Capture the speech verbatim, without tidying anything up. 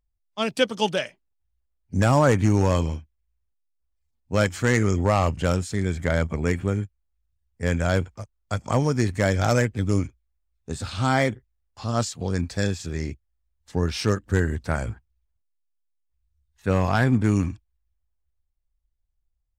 on a typical day? Now I do, um, well, I train with Rob Johnson, this guy up in Lakeland. And I've, I'm with these guys. I like to do as high possible intensity for a short period of time. So I'm doing